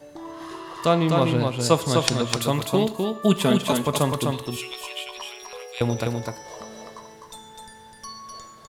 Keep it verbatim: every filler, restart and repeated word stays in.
To mi może, może cofnąć, cofnąć się do początku, do początku uciąć, uciąć od początku. Temu tak, temu tak.